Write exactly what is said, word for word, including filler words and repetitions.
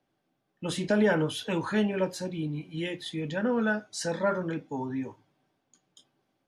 Los italianos Eugenio Lazzarini y Ezio Gianola cerraron el podio.